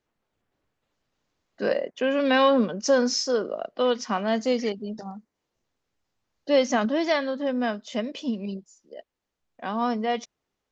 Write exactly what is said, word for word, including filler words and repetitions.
对，就是没有什么正式的，都是藏在这些地方。对，想推荐都推没有，全凭运气。然后你再